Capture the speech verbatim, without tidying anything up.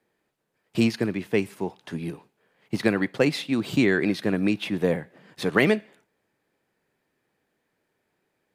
He's going to be faithful to you. He's going to replace you here, and he's going to meet you there. I said, Raymond,